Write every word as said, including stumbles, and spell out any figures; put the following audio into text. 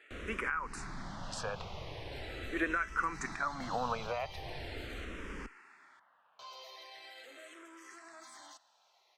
Speak out, he said. You did not come to tell me only that.